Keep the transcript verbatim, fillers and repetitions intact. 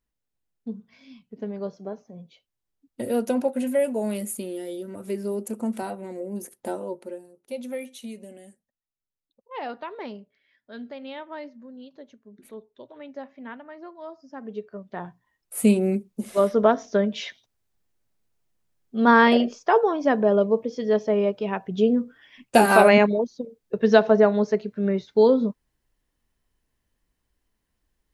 Eu também gosto bastante. Eu tenho um pouco de vergonha, assim, aí uma vez ou outra eu cantava uma música e tal, pra... porque é divertido, né? É, eu também. Eu não tenho nem a voz bonita, tipo, tô totalmente desafinada, mas eu gosto, sabe, de cantar. Sim. Gosto bastante. Mas tá bom, Isabela. Eu vou precisar sair aqui rapidinho. E Tá, falar em almoço. Eu preciso fazer almoço aqui pro meu esposo.